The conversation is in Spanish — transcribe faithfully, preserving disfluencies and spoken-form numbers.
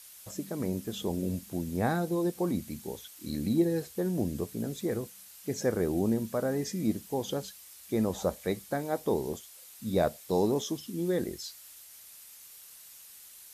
Básicamente son un puñado de políticos y líderes del mundo financiero que se reúnen para decidir cosas que nos afectan a todos y a todos sus niveles.